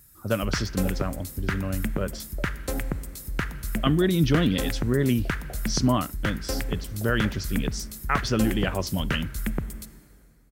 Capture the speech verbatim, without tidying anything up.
I don't have a system that is that one, which is annoying, but I'm really enjoying it. It's really smart. It's it's very interesting. It's absolutely a house smart game.